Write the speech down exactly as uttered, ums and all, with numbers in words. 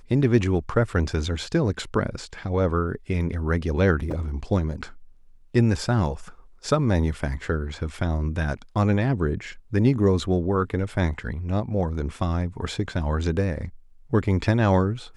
Individual preferences are still expressed, however, in irregularity of employment. In the South, some manufacturers have found that, on an average, the Negroes will work in a factory not more than five or six hours a day, working ten hours,